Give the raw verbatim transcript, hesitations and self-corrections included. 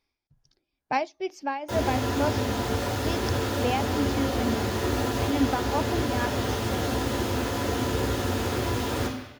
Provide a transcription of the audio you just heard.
Beispielsweise bei Schloss Friedrichswerth in Thüringen, einem barocken Jagdschloss.